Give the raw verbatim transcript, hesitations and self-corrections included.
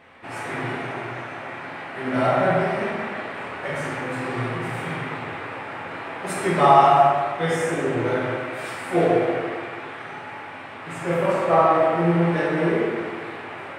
उसके बाद question number four, इसका फर्स्ट पार्ट